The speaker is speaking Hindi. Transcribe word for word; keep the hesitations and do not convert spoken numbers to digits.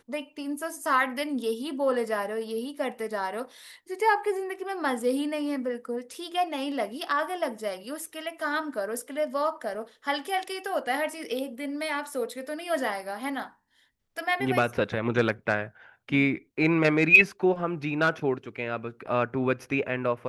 देख, तीन सौ साठ दिन यही बोले जा रहे हो, यही करते जा रहे हो। तुझे आपकी जिंदगी में मजे ही नहीं है बिल्कुल। ठीक है, नहीं लगी, आगे लग जाएगी। उसके लिए काम करो, उसके लिए वर्क करो। हल्के हल्के ही तो होता है हर चीज, एक दिन में आप सोच के तो नहीं हो जाएगा, है ना। तो मैं भी ये वही। बात सच है, मुझे लगता है कि इन मेमोरीज को हम जीना छोड़ चुके हैं अब टूवर्ड्स द एंड ऑफ